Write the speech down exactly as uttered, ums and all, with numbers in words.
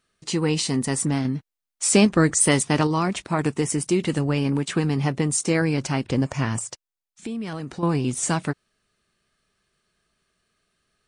situations as men. Sandberg says that a large part of this is due to the way in which women have been stereotyped in the past. Female employees suffer